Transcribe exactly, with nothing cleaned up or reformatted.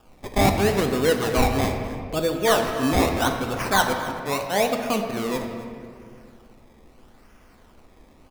All over the river gone, but it was the morning after the Sabbath before all the company